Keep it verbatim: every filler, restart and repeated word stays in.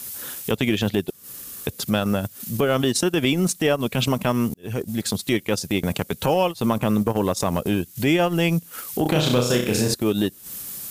Jag tycker det känns lite men börjar han visa lite vinst igen, då kanske man kan liksom styrka sitt egna kapital så man kan behålla samma utdelning och kanske bara sänka sin skuld lite